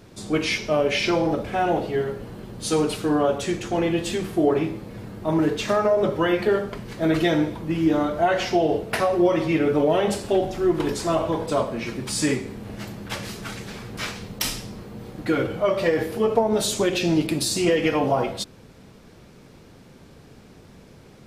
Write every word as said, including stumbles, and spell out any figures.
which uh, show on the panel here. So it's for uh, two twenty to two forty. I'm going to turn on the breaker, and again, the uh, actual hot water heater, the line's pulled through, but it's not hooked up, as you can see. Good. Okay, flip on the switch, and you can see I get a light.